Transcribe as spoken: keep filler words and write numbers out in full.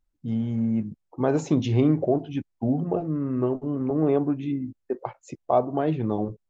E, mas assim, de reencontro de turma, não, não lembro de ter participado mais, não.